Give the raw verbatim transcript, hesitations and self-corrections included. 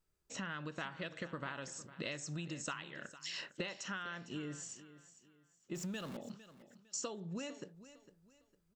time with our healthcare providers as we desire. That time is is minimal. So with